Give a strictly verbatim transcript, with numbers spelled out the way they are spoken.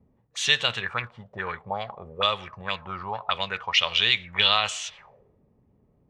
C'est un téléphone qui, théoriquement, va vous tenir deux jours avant d'être rechargé grâce